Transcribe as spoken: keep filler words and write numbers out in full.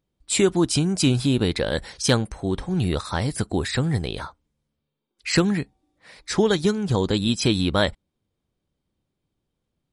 却不仅仅意味着像普通女孩子过生日那样。生日除了应有的一切以外，